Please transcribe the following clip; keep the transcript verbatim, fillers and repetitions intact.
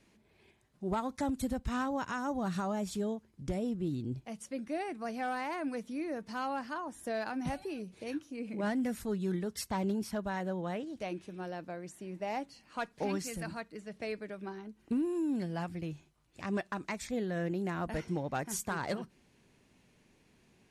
Welcome to the Power Hour. How has your day been? It's been good. Well, here I am with you, a powerhouse, so I'm happy. Thank you. Wonderful. You look stunning, so by the way. Thank you, my love. I received that. Hot pink awesome. is a hot is a favorite of mine. Mmm, lovely. I'm I'm actually learning now a bit more about style.